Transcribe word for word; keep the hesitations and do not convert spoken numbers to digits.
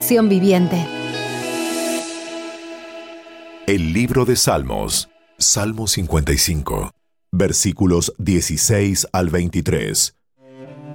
Acción viviente. El libro de Salmos, Salmo cincuenta y cinco, versículos dieciséis al veintitrés.